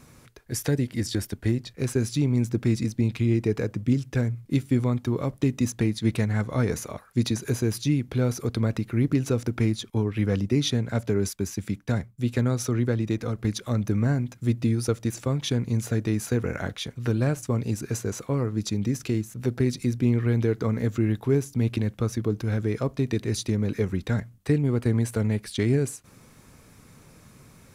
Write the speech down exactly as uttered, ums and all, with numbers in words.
Static is just a page. S S G means the page is being created at the build time. If we want to update this page, we can have I S R, which is S S G plus automatic rebuilds of the page or revalidation after a specific time. We can also revalidate our page on demand with the use of this function inside a server action. The last one is S S R, which in this case, the page is being rendered on every request, making it possible to have a updated H T M L every time. Tell me what I missed on Next dot J S.